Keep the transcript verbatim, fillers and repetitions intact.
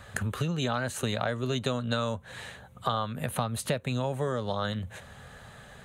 completely honestly, I really don't know um, if I'm stepping over a line.